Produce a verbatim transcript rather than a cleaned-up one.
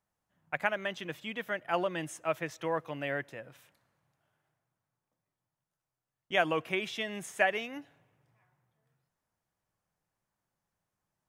I kind of mentioned a few different elements of historical narrative. Yeah, location, setting.